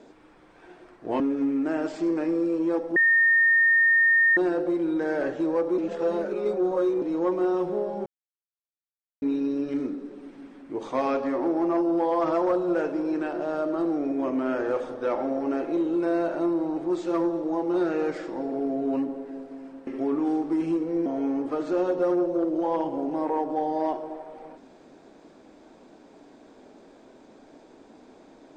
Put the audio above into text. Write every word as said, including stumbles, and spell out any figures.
والناس من يقول بالله وبالخائر وغير وما هم يخادعون الله والذين آمنوا وما يخدعون إلا أنفسهم وما يشعرون قلوبهم فزادهم الله مرضا